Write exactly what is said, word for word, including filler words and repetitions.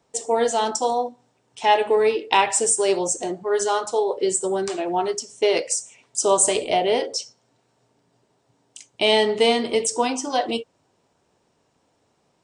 horizontal category axis labels, and horizontal is the one that I wanted to fix. So I'll say edit, and then it's going to let me